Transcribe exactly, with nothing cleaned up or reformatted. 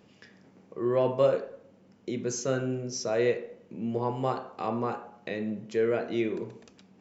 Robert Ibbetson Syed Mohamed Ahmed and Gerard Ee